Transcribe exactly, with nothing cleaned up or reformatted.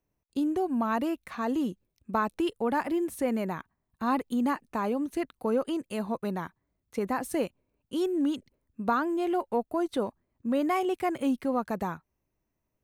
ᱤᱧ ᱫᱚ ᱢᱟᱨᱮ ᱠᱷᱟᱹᱞᱤ ᱵᱟᱹᱛᱤ ᱚᱲᱟᱜ ᱨᱤᱧ ᱥᱮᱱ ᱮᱱᱟ ᱟᱨ ᱤᱧᱟᱹᱜ ᱛᱟᱭᱚᱢ ᱥᱮᱫ ᱠᱚᱭᱚᱜ ᱤᱧ ᱮᱦᱚᱵ ᱮᱱᱟ ᱪᱮᱫᱟᱜ ᱥᱮ ᱤᱧ ᱢᱤᱫ ᱵᱟᱝ ᱧᱮᱞᱚᱜ ᱚᱠᱚᱭ ᱪᱚ ᱢᱮᱱᱟᱭ ᱞᱮᱠᱟᱧ ᱟᱹᱭᱠᱟᱹᱣ ᱟᱠᱟᱫᱟ ᱾